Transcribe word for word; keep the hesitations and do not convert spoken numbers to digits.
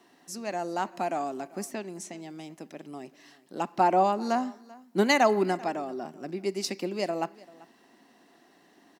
Gesù era la parola, questo è un insegnamento per noi. La parola non era una parola, la Bibbia dice che lui era la